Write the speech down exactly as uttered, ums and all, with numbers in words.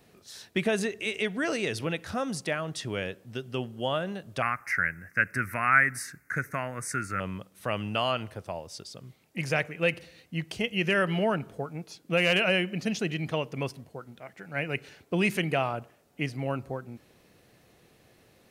Because it, it really is. When it comes down to it, the, the one doctrine that divides Catholicism from non-Catholicism. Exactly. Like, you can't, you, there are more important, like, I, I intentionally didn't call it the most important doctrine, right? Like, belief in God is more important